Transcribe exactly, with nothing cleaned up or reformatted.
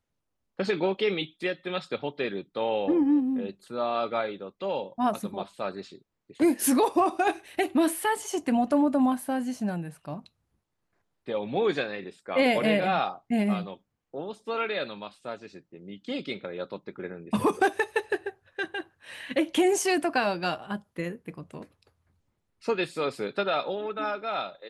私合計みっつやってまして、ホテルうんと、うんうん。えーツアーガイドと、あ、あとマッすごサージ師ですい。え、ね。すごい。え、マッサージ師ってもともとマッサージ師なんですか？って思うじゃないですえか。これえ、が、ええ、ええ。あの、オーストラリアのマッサージ師って未経験から雇ってくれるんですよ。え、研修とかがあってってこと？そうです、そうです。ただ、オーナーが、え